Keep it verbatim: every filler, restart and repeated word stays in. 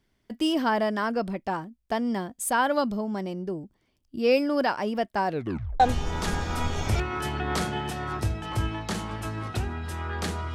ಪ್ರತೀಹಾರ ನಾಗಭಟ ತನ್ನ ಸಾರ್ವಭೌಮನೆಂದು ಏಳುನೂರ ಐವತ್ತಾರರಲ್ಲಿ